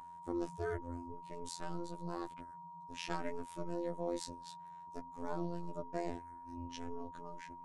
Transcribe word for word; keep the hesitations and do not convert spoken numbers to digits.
From the third room came sounds of laughter, the shouting of familiar voices, the growling of a bear, and general commotion.